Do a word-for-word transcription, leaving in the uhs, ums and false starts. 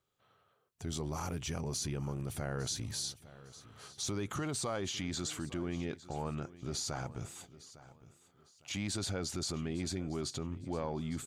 There's a lot of jealousy among the Pharisees. So they criticize Jesus for doing it on the Sabbath. Jesus has this amazing wisdom. Well, you